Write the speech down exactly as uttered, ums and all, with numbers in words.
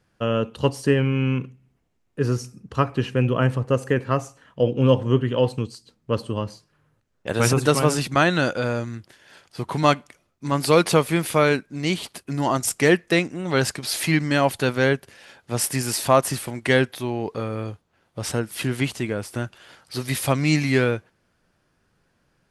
Äh, trotzdem ist es praktisch, wenn du einfach das Geld hast auch, und auch wirklich ausnutzt, was du hast. Ja, das Weißt ist du, was halt ich das, was meine? ich meine. Ähm, so, guck mal, man sollte auf jeden Fall nicht nur ans Geld denken, weil es gibt viel mehr auf der Welt, was dieses Fazit vom Geld so, äh, was halt viel wichtiger ist, ne? So wie Familie,